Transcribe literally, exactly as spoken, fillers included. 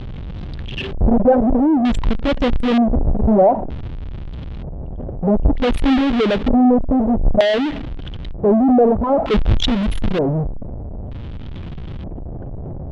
Le garderie jusqu'au quatorzième mois, dans toute l'assemblée de la communauté d'Israël, on lui mêlera au coucher du soleil.